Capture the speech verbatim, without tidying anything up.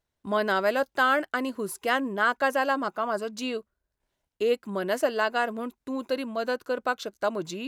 मनावेलो ताण आनी हुस्क्यान नाका जाला म्हाका म्हाजो जीव. एक मनसल्लागार म्हूण तूं तरी मदत करपाक शकता म्हजी?